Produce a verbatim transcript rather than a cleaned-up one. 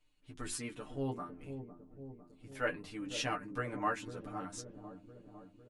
He perceived a hold on me. He threatened he would shout and bring the Martians upon us.